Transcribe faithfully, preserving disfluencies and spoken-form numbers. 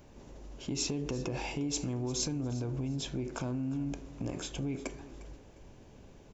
He said that the haze may worsen when the winds weakened next week.